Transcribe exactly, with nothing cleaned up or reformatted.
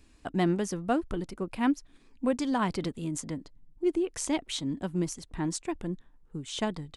Members of both political camps were delighted at the incident, with the exception of Missus Panstreppen, who shuddered.